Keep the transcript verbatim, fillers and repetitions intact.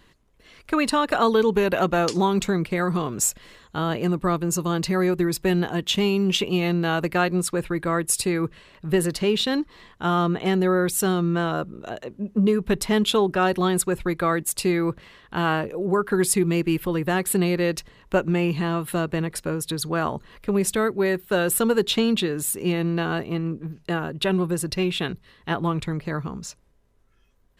Can we talk a little bit about long-term care homes uh, in the province of Ontario? There's been a change in uh, the guidance with regards to visitation, um, and there are some uh, new potential guidelines with regards to uh, workers who may be fully vaccinated but may have uh, been exposed as well. Can we start with uh, some of the changes in, uh, in uh, general visitation at long-term care homes?